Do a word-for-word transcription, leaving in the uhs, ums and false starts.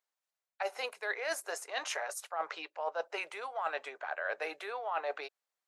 I think there is this interest from people that they do want to do better. They do want to be